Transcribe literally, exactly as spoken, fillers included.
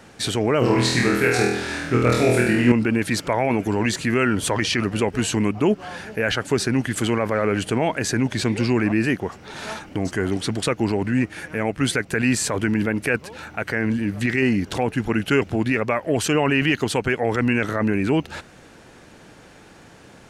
Ils se sont voilà, aujourd'hui ce qu'ils veulent faire, c'est le patron fait des millions de bénéfices par an, donc aujourd'hui ce qu'ils veulent, s'enrichir de plus en plus sur notre dos, et à chaque fois c'est nous qui faisons la variable d'ajustement, et c'est nous qui sommes toujours les baisers, quoi. Donc euh, donc c'est pour ça qu'aujourd'hui, et en plus Lactalis en deux mille vingt-quatre a quand même viré trente-huit producteurs pour dire bah, on se l'en les vire, comme ça on rémunérera mieux les autres.